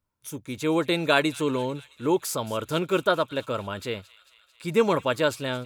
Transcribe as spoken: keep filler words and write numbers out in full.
चुकीचे वटेन गाडी चलोवन लोक समर्थन करतात आपल्या कर्माचें. कितें म्हणपाचें असल्यांक?